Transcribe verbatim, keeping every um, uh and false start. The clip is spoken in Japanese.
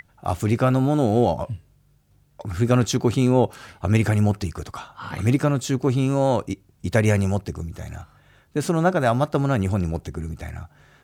アフリカのものを、アフリカの中古品をアメリカに持っていくとか、はい、アメリカの中古品を イ, イタリアに持っていくみたいな、でその中で余ったものは日本に持ってくるみたいな、